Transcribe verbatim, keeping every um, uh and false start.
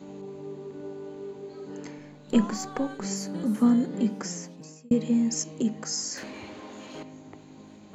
Xbox One X, Series X.